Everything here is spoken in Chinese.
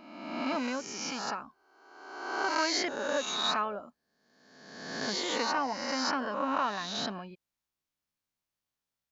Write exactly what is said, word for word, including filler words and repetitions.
我没有仔细找，会不会是补课取消了？可是学校网站上的公告栏什么也